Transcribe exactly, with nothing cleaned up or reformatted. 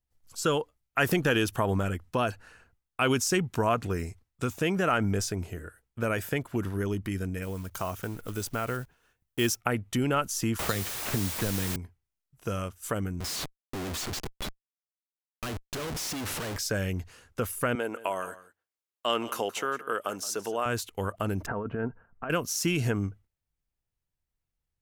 So I think that is problematic, but I would say broadly, the thing that I'm missing here that I think would really be the nail in the coffin of this matter is I do not see Frank condemning the Fremen's belief systems. I don't see Frank saying the Fremen are uncultured or uncivilized or unintelligent. I don't see him